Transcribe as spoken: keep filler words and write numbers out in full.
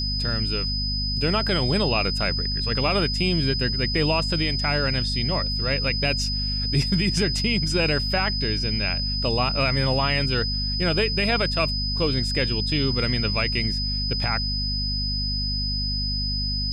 in terms of they're not going to win a lot of tiebreakers. Like a lot of the teams that they're like, they lost to the entire N F C North, right? Like that's these are teams that are factors in that. The I mean, the Lions are, you know, they they have a tough closing schedule too, but I mean, the Vikings, the Pack.